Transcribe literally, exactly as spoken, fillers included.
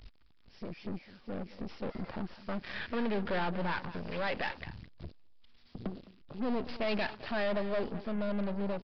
So she likes to sit and pass along. I'm going to go grab that. I'll be right back. When Faye got tired of waiting for Mom in the little